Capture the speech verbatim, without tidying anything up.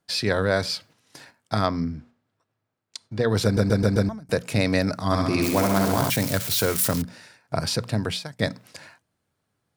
C R S. Um, there was a comment that came in on the What Am I Watching episode from uh, September second.